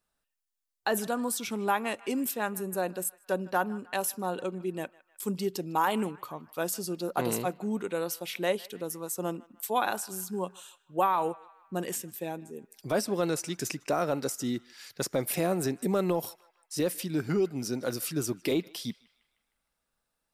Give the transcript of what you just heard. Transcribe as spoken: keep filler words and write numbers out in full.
Also dann musst du schon lange im Fernsehen sein, dass dann dann erstmal irgendwie eine fundierte Meinung kommt, weißt du, so, das, ah, das war gut oder das war schlecht oder sowas, sondern vorerst ist es nur, wow, man ist im Fernsehen. Weißt du, woran das liegt? Das liegt daran, dass die, dass beim Fernsehen immer noch sehr viele Hürden sind, also viele so Gatekeep